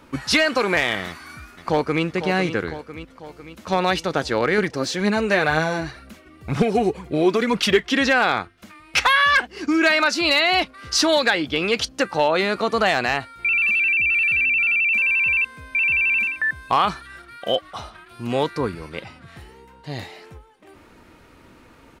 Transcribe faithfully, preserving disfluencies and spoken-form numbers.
ジェントルメン、国民的アイドル。この人たち俺より年上なんだよな。おお、踊りもキレッキレじゃん。かあ、羨ましいね。生涯現役ってこういうことだよね。あ、お、元嫁。へえ。